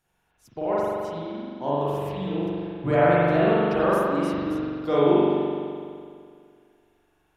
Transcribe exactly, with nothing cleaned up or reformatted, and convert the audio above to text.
Sports team on the field wearing yellow jerseys with gold